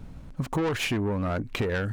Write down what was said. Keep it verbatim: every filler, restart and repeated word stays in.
Of course she will not care.